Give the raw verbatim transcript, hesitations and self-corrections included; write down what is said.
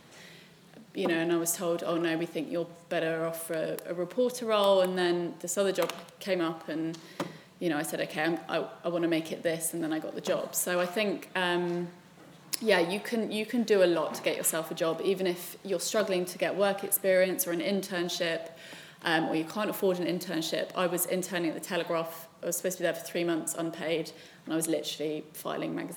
you know, and I was told, oh no, we think you're better off for a, a reporter role. And then this other job came up, and you know, I said, okay, I'm, I I want to make it this, and then I got the job. So I think, um, yeah, you can you can do a lot to get yourself a job, even if you're struggling to get work experience or an internship, um, or you can't afford an internship. I was interning at the Telegraph. I was supposed to be there for three months unpaid, and I was literally filing magazines.